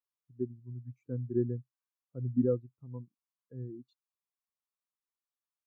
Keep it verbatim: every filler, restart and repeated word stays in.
Bir de biz bunu güçlendirelim. Hani birazcık tamam e,